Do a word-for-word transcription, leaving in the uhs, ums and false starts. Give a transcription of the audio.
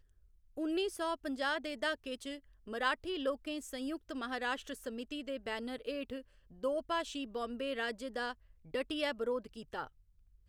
उन्नी सौ पंजाह् दे द्हाके च, मराठी लोकें संयुक्त महाराश्ट्र समिति दे बैनर हेठ दोभाशी बाम्बे राज्य दा डटियै बरोध कीता।